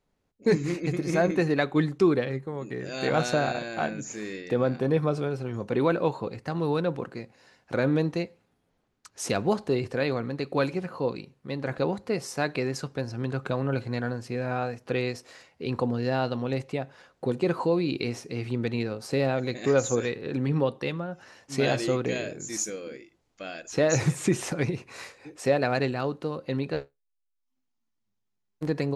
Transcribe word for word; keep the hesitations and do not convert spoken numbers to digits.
Estresantes de la cultura, es como que te vas a, a- Ah, sí, te no. mantenés más o menos en lo mismo. Pero igual, ojo, está muy bueno porque realmente, si a vos te distrae igualmente cualquier hobby, mientras que a vos te saque de esos pensamientos que a uno le generan ansiedad, estrés, incomodidad o molestia, cualquier hobby es, es bienvenido. Sea lectura Sí. sobre el mismo tema, sea Marica, sobre, sí soy, parce, sea, sí. sí soy, sea lavar el auto. En mi caso tengo